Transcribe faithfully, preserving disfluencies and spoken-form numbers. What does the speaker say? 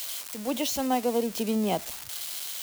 ты будешь со мной говорить или нет?